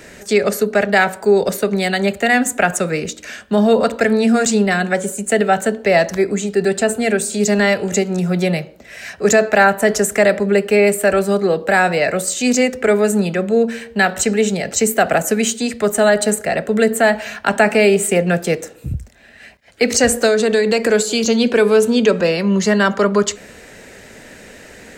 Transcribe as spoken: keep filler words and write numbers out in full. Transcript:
Ti o superdávku osobně na některém z pracovišť mohou od prvního října dva tisíce dvacet pět využít dočasně rozšířené úřední hodiny. Úřad práce České republiky se rozhodl právě rozšířit provozní dobu na přibližně tři sta pracovištích po celé České republice a také ji sjednotit. I přesto, že dojde k rozšíření provozní doby, může na pobočkách